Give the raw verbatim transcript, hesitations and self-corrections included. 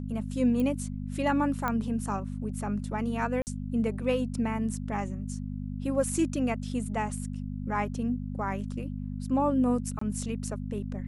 In a few minutes, Philemon found himself, with some twenty others, in the great man's presence. He was sitting at his desk, writing, quietly, small notes on slips of paper.